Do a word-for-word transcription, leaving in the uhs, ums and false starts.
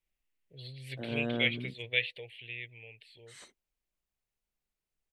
Also diese Grundrechte, Ähm, so Recht auf Leben und so.